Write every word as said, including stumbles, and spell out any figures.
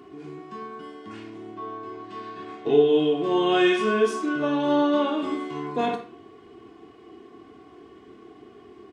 O wisest love that